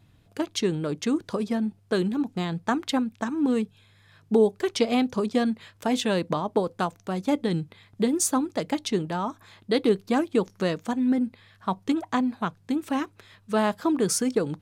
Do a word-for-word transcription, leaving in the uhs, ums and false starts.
các trường nội trú thổ dân từ năm một nghìn tám trăm tám mươi, buộc các trẻ em thổ dân phải rời bỏ bộ tộc và gia đình đến sống tại các trường đó để được giáo dục về văn minh, học tiếng Anh hoặc tiếng Pháp và không được sử dụng